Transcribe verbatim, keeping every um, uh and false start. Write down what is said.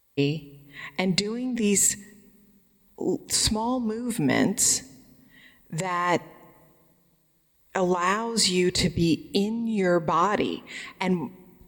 and doing these small movements that allows you to be in your body. And